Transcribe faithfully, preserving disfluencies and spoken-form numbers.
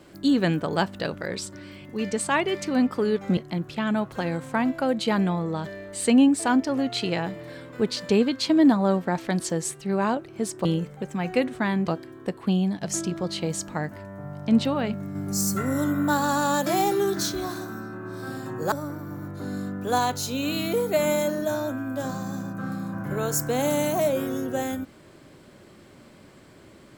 even the leftovers. We decided to include me and piano player Franco Gianola singing Santa Lucia, which David Ciminello references throughout his book with my good friend book, The Queen of Steeplechase Park. Enjoy! Sul mare Lucia, la placire l'onda, prospe il vento.